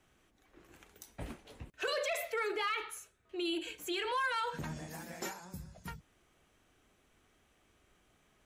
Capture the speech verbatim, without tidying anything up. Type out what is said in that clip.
Who just threw that? Me. See you tomorrow.